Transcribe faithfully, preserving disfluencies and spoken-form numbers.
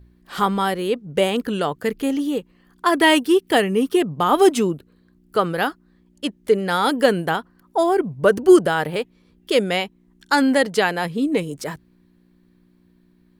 हमारे bank locker के लिए अदायगी करने के बावजूद कमरा इतना गंदा और बदबूदार है कि मैं अंदर जाना ही नहीं चाहता।